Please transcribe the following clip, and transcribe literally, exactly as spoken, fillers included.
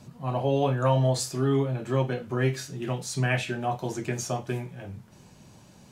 on a hole and you're almost through and a drill bit breaks, you don't smash your knuckles against something and